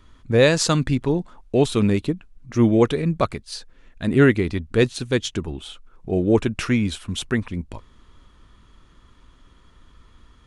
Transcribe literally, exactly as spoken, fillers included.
There some people, also naked, drew water in buckets and irrigated beds of vegetables or watered trees from sprinkling pots.